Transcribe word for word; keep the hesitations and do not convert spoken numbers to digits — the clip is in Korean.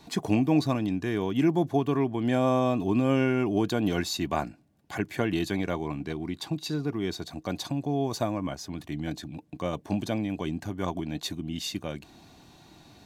공동선언인데요. 일부 보도를 보면 오늘 오전 열 시 반 발표할 예정이라고 하는데 우리 청취자들을 위해서 잠깐 참고사항을 말씀을 드리면 지금 그러니까 본부장님과 인터뷰하고 있는 지금 이 시각